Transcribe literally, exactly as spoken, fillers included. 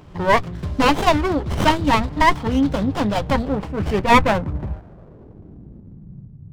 国、毛线鹿、山羊、猫头鹰等等的动物复制标本。